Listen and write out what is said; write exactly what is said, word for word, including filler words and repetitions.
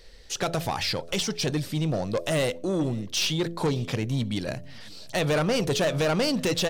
scatafascio e succede il finimondo. È un circo incredibile, è veramente, cioè veramente c'è